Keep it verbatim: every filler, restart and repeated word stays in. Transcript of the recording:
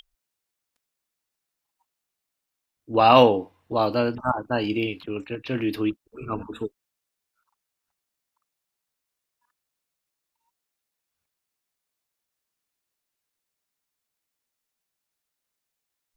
哇哦，哇，那那那一定就这这旅途一定非常不错。